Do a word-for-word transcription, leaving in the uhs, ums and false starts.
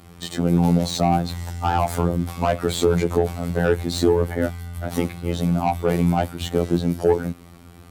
to a normal size. I offer a microsurgical and varicocele repair. I think using the operating microscope is important.